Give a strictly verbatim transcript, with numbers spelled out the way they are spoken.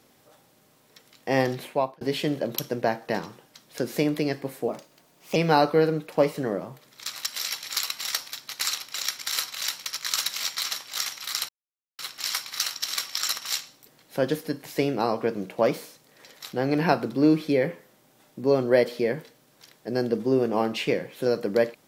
and swap positions and put them back down. So the same thing as before. Same algorithm twice in a row. So I just did the same algorithm twice. Now I'm going to have the blue here, blue and red here, and then the blue and orange here, so that the red